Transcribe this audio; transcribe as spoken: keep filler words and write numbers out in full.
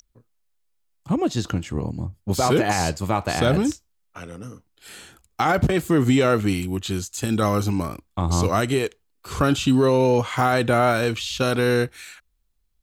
How much is Crunchyroll a month? Without Six? the ads, without the Seven? ads. I don't know. I pay for V R V, which is ten dollars a month. Uh-huh. So I get Crunchyroll, High Dive, Shudder.